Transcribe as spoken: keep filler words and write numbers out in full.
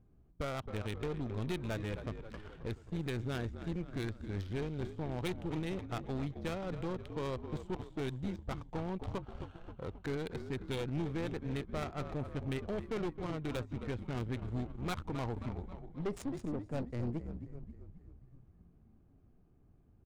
par des rebelles ougandais de l'A D F. Si les uns estiment que ces jeunes sont retournés à Oicha, d'autres sources disent par contre que cette nouvelle n'est pas à confirmer. On fait le point de la situation avec vous, Marc Marofimo. Les sources locales indiquent